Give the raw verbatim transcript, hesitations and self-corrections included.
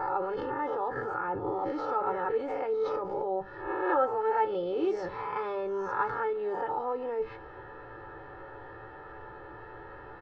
I want to keep my job because I'm in this job, I'm happy to stay in this job for, you know, as long as I need, and I kind of knew that, oh, you know,